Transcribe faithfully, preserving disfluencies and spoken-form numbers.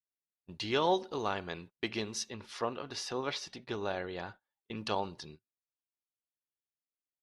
The old alignment begins in front of the Silver City Galleria in Taunton.